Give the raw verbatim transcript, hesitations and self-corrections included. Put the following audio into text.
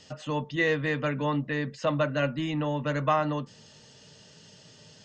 Pieve, Vergonte, San Bernardino, Verbano,